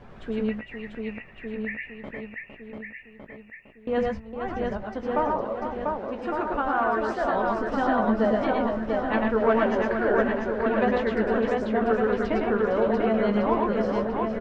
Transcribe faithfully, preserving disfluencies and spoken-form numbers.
Tree, tree, tree, tree, tree, tree, tree, tree. He has enough to follow. We took upon ourselves to tell him that after what had occurred, he ventured to venture to Tinkerville again in August.